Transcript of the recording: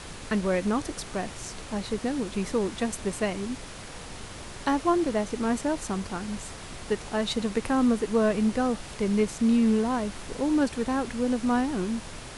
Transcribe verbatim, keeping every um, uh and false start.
and were it not expressed, I should know what you thought just the same. I have wondered at it myself sometimes, that I should have become, as it were, engulfed in this new life, almost without will of my own,